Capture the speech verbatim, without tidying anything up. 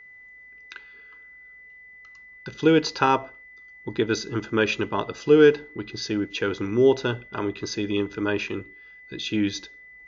The Fluids tab will give us information about the fluid. We can see we've chosen water, and we can see the information that's used